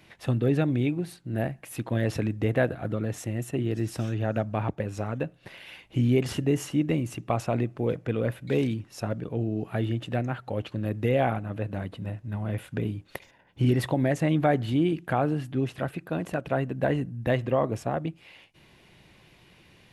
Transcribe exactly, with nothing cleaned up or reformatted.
São dois amigos, né, que se conhecem ali desde a adolescência e eles são já da barra pesada. E eles se decidem se passar ali por- pelo F B I, sabe? O agente da narcótico, né? D E A, na verdade, né? Não é F B I. E eles começam a invadir casas dos traficantes atrás das, das drogas, sabe?